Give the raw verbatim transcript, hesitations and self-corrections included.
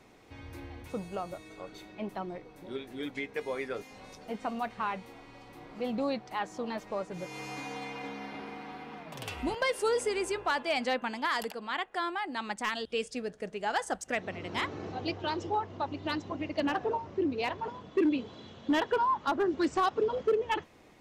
food blogger okay. in Tamil. You will, you will beat the boys also? It's somewhat hard. We'll do it as soon as possible. Mumbai full series யும் பார்த்து enjoy பண்ணுங்க. அதுக்கு மறக்காம நம்ம channel Tasty with Krithikaவை subscribe பண்ணிடுங்க. Public transport, public transport வீட்டுக்கு நடக்கணும், திரும்பி இறங்கணும், திரும்பி நடக்கணும், அப்புறம் போய் சாப்பிடணும், திரும்பி நடக்கணும்.